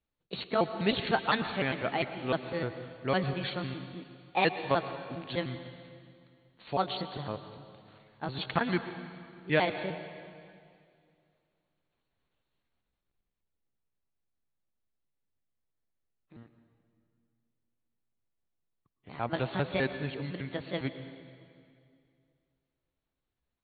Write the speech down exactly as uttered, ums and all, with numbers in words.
Ich glaube nicht für Anfänger geeignet, oder für Leute, die schon etwas im Gym Fortschritte haben. Also ich kann mir... Ja. Ja, aber das heißt ja jetzt nicht unbedingt, dass er...